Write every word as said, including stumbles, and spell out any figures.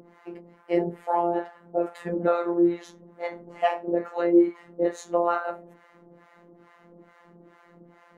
in front of two notaries, and technically it's not a